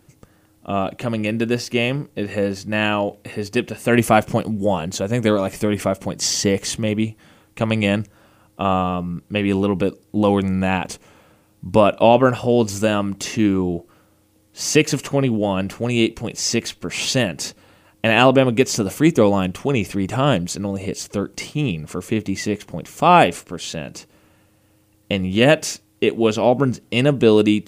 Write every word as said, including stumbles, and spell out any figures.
uh, coming into this game. It has now has dipped to thirty-five point one, so I think they were like thirty-five point six maybe coming in, um, maybe a little bit lower than that. But Auburn holds them to six of twenty-one, twenty-eight point six percent. And Alabama gets to the free throw line twenty-three times and only hits thirteen for fifty-six point five percent. And yet, it was Auburn's inability